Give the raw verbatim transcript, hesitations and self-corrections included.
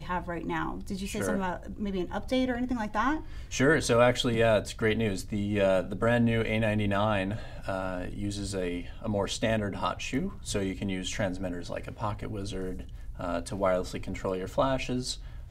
have right now. Did you say sure. something about maybe an update or anything like that? Sure. So actually, yeah, it's great news. The uh, the brand new A ninety-nine uh, uses a, a more standard hot shoe, so you can use transmitters like a Pocket Wizard uh, to wirelessly control your flashes.